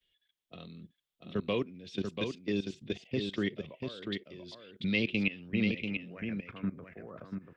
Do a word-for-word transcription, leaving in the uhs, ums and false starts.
Um, um, verboten. This is, this is the history of history of art, making and remaking and what have come before us.